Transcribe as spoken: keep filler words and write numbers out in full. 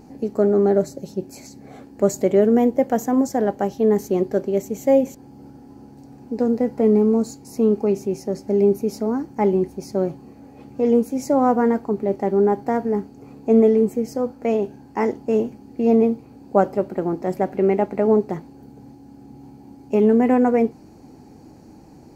y con números egipcios. Posteriormente pasamos a la página ciento dieciséis, donde tenemos cinco incisos, del inciso A al inciso E. El inciso A van a completar una tabla. En el inciso B al E vienen cuatro preguntas. La primera pregunta, el número noventa